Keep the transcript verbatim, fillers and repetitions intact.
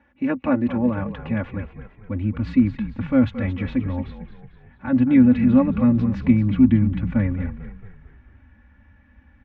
He had planned it all out carefully when he perceived the first danger signals, and knew that his other plans and schemes were doomed to failure.